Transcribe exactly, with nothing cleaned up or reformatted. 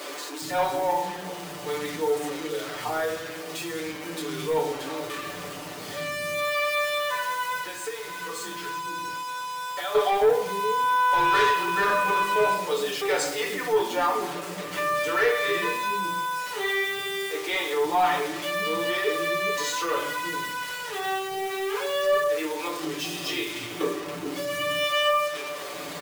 Some elbow when we go from the high tune to the low tone. The same procedure. Elbow already prepared for the fourth position. Because if you will jump directly, again your line will be destroyed. And you will not reach G.